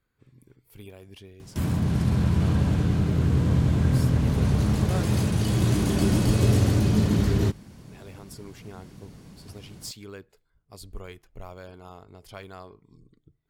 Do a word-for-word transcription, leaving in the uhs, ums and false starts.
freerideri. Helly Hansen už nějak se snaží cílit a zbrojit právě na, na třeba i na